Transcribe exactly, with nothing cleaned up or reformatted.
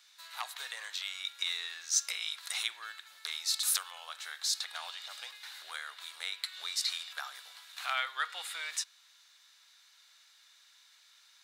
Alphabet Energy is a Hayward-based thermoelectrics technology company where we make waste heat valuable. Uh, Ripple Foods